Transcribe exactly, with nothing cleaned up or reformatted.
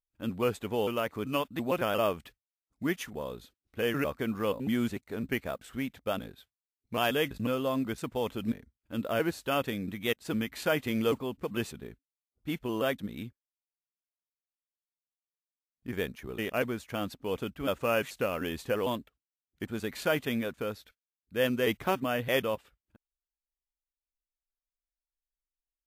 And worst of all, I could not do what I loved, which was play rock and roll music and pick up sweet bunnies. My legs no longer supported me, and I was starting to get some exciting local publicity. People liked me. Eventually, I was transported to a five-star restaurant. It was exciting at first. Then they cut my head off.